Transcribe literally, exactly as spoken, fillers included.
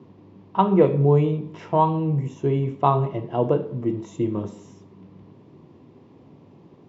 Ang Yoke Mooi Chuang Hsueh Fang and Albert Winsemius